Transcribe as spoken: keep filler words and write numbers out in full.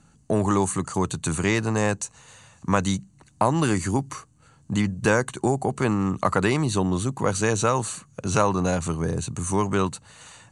ongelooflijk grote tevredenheid. Maar die andere groep, die duikt ook op in academisch onderzoek waar zij zelf zelden naar verwijzen. Bijvoorbeeld